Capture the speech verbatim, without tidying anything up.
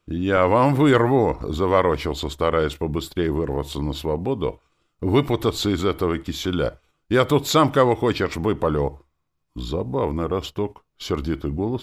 «Я вам вырву!» — заворочился, стараясь побыстрее вырваться на свободу, выпутаться из этого киселя. «Я тут сам кого хочешь выпалю!» Забавный росток, сердитый голос